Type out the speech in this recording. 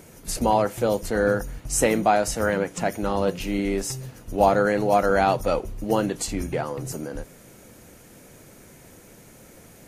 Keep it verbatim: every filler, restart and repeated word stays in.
smaller filter, same bioceramic technologies, water in, water out, but one to two gallons a minute.